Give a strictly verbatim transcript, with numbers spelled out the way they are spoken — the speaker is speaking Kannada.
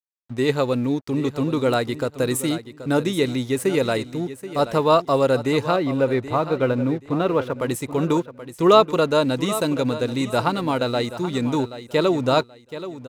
ದೇಹವನ್ನು ತುಂಡು ತುಂಡುಗಳಾಗಿ ಕತ್ತರಿಸಿ ನದಿಯಲ್ಲಿ ಎಸೆಯಲಾಯಿತು ಅಥವಾ ಅವರ ದೇಹ ಇಲ್ಲವೇ ಭಾಗಗಳನ್ನು ಪುನರ್ವಶಪಡಿಸಿಕೊಂಡು ತುಳಾಪುರದ ನದೀ ಸಂಗಮದಲ್ಲಿ ದಹನ ಮಾಡಲಾಯಿತು ಎಂದು ಕೆಲವು ದಾ